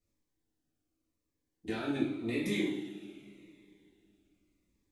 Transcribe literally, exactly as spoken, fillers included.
Yani ne diyeyim?